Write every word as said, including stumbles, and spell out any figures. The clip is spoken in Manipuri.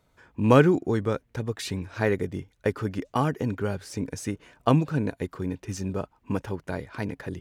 ꯃꯔꯨꯑꯣꯏꯕ ꯊꯕꯛꯁꯤꯡ ꯍꯥꯏꯔꯒꯗꯤ ꯑꯩꯈꯣꯏꯒꯤ ꯑꯥꯔꯠ ꯑꯦꯟ ꯀ꯭ꯔꯥꯐꯁꯤꯡ ꯑꯁꯤ ꯑꯃꯨꯛ ꯍꯟꯅ ꯑꯩꯈꯣꯏꯅ ꯊꯤꯖꯤꯟꯕ ꯃꯊꯧ ꯇꯥꯏ ꯍꯥꯏꯅ ꯈꯜꯂꯤ꯫